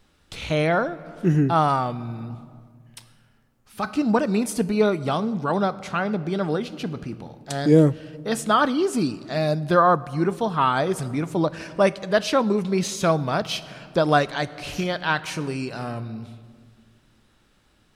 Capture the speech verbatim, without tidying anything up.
care. Mm-hmm. Um, fucking what it means to be a young grown-up trying to be in a relationship with people. And yeah. it's not easy. And there are beautiful highs and beautiful... Lo- like, that show moved me so much that, like, I can't actually... Um,